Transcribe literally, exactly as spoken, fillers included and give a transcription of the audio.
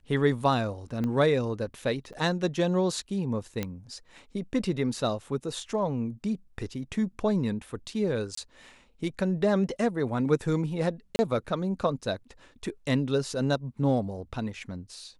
He reviled and railed at fate and the general scheme of things. He pitied himself with a strong, deep pity too poignant for tears. He condemned everyone with whom he had ever come in contact to endless and abnormal punishments.